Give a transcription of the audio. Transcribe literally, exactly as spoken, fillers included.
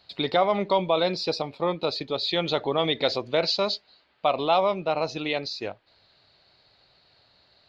explicàvem com València s'enfronta a situacions econòmiques adverses, parlàvem de resiliència.